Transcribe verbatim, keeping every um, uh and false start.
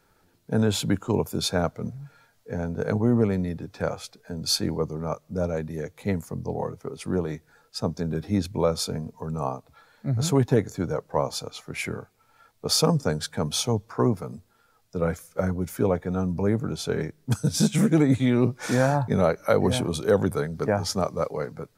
And this would be cool if this happened. And, and we really need to test and see whether or not that idea came from the Lord, if it was really something that He's blessing or not. Mm-hmm. So we take it through that process for sure. But some things come so proven that I, I would feel like an unbeliever to say, this is really you. Yeah. You know, I, I wish yeah. it was everything, but yeah. it's not that way. But